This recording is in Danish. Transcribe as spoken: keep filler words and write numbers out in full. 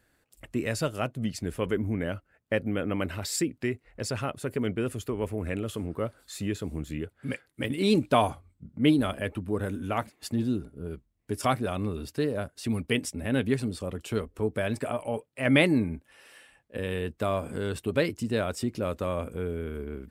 det er så retvisende for, hvem hun er, at man, når man har set det, altså har, så kan man bedre forstå, hvorfor hun handler, som hun gør, siger, som hun siger. Men, men en, der mener, at du burde have lagt snittet øh, betragteligt anderledes, det er Simon Bentzen. Han er virksomhedsredaktør på Berlingske, og er manden, øh, der øh, stod bag de der artikler, der øh,